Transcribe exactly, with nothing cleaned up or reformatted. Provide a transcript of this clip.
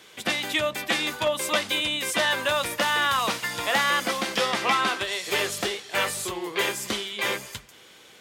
Vždyť od tý poslední jsem dostal ránu do hlavy hvězdy a souhvězdí.